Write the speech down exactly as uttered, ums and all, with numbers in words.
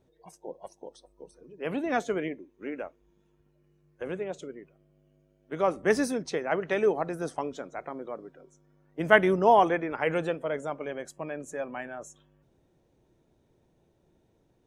Of course, of course, of course. Everything has to be redo, redone. Everything has to be redone. Because basis will change. I will tell you what is this functions, atomic orbitals. In fact, you know already in hydrogen, for example, you have exponential minus